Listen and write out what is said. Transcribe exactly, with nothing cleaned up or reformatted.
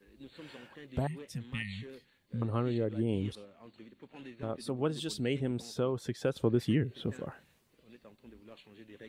Back-to-back one hundred yard games. Uh, so what has just made him so successful this year so far?